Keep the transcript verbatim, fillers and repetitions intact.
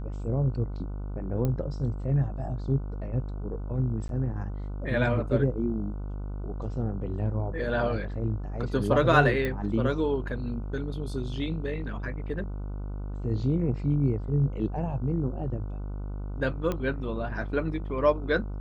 بس رعب تركي. فاللي هو انت اصلا سامع بقى صوت ايات قرآن وسامع يا ناس لهوي يا طارق، بتدعي و... وقسما بالله رعب يا والله. لهوي. تخيل انت عايش كنت في بتتفرجوا اللحظة على ايه؟ ومعلين بتتفرجوا كان فيلم اسمه سجين باين او حاجه كده. سجين، وفي فيلم الأرعب منه بقى دبة. دبه بجد والله، الافلام دي بتبقى رعب بجد.